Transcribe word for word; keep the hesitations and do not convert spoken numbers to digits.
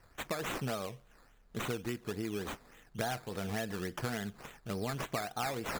By snow, so deep that he was baffled and had to return, and once by ice